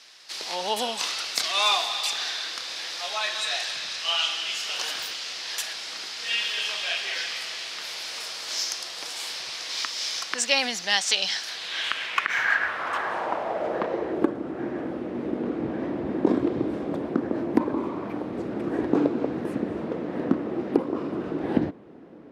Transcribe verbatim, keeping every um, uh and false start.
Oh. Oh. How wide is that? Um, these uh, there's one back here. This game is messy.